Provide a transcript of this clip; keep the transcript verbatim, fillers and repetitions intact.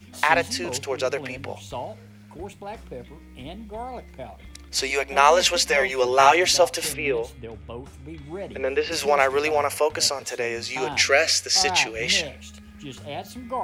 attitudes towards other people. Salt, coarse black pepper, and garlic powder. So you acknowledge what's there, you allow yourself to feel, they'll both be ready. And then this is one I really want to focus on today, is you address the situation. Just add some garlic.